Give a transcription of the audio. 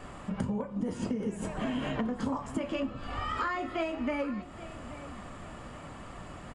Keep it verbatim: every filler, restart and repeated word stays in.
important this is. And the clock's ticking. I think they